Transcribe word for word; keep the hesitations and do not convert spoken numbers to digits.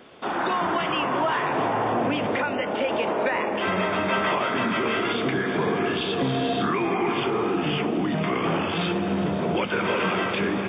So when he's last, we've come to take it back. Underskippers, losers, weepers, whatever it takes.